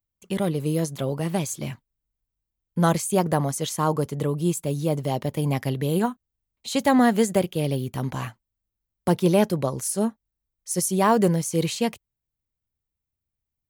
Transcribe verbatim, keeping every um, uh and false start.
ir Olivijos draugą Veslį. Nors siekdamos išsaugoti draugystę jiedvi apie tai nekalbėjo, ši tema vis dar kėlė įtampą. Pakylėtų balsu, susijaudinusi ir šiek